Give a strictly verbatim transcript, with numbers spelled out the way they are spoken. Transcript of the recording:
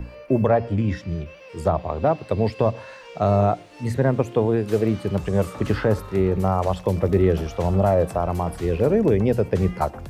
убрать лишний запах, да, потому что, э, несмотря на то, что вы говорите, например, в путешествии на морском побережье, что вам нравится аромат свежей рыбы, нет, это не так.